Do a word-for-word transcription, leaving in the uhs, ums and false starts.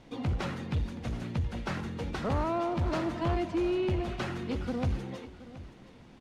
Кровом картина и кровь